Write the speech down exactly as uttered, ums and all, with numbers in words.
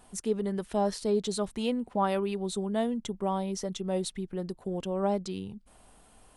as given in the first stages of the inquiry was all known to Bryce and to most people in the court already.